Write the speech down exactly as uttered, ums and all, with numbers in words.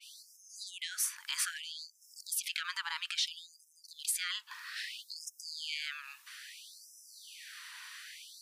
giros. Eso específicamente para mí, que yo no controversial. Y, eh,